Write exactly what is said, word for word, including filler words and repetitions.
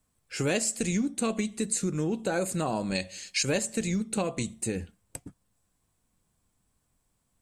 Schwester Jutta bitte zur Notaufnahme, Schwester Jutta bitte.